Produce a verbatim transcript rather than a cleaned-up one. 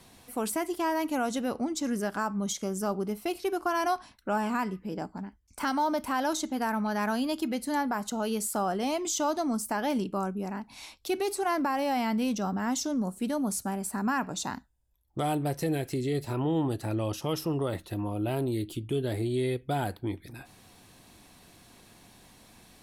فرصتی کردن که راجع به اون چه روز قبل مشکل زا بوده فکری بکنن و راه حلی پیدا کنن. تمام تلاش پدر و مادرها اینه که بتونن بچه‌های سالم، شاد و مستقلی بار بیارن که بتونن برای آینده جامعهشون مفید و مثمر ثمر باشن. و البته نتیجه تمام تلاش‌هاشون رو احتمالاً یکی دو دهه بعد می‌بینن.